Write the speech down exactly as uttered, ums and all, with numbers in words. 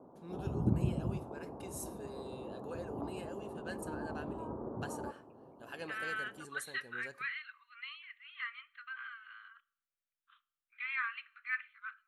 في مود الاغنيه قوي، فبركز في اجواء الاغنيه قوي، فبنسى انا بعمل ايه، بسرح. لو حاجه محتاجه آه تركيز طب مثلا انت في كمذاكره. اجواء الاغنية دي يعني انت بقى جاي عليك بجري بقى.